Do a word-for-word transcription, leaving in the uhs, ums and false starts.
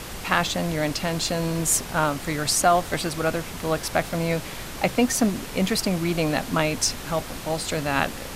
passion, your intentions um, for yourself versus what other people expect from you. I think some interesting reading that might help bolster that